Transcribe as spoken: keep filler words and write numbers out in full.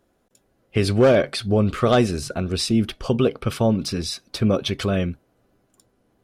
His works won prizes and received public performances to much acclaim.